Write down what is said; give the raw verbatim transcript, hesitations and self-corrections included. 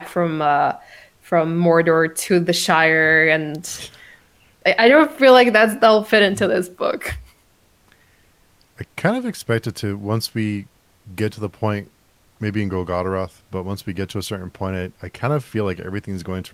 from uh, from Mordor to the Shire, and I, I don't feel like that's that'll fit into this book. I kind of expect it to once we get to the point, maybe in Golgotha, but once we get to a certain point, I, I kind of feel like everything's going to